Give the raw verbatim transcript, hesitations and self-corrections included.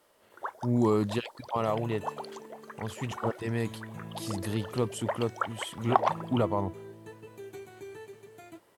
ou euh, directement à la roulette. Ensuite, je vois des mecs qui se grillent clope sous clope. Oula, pardon.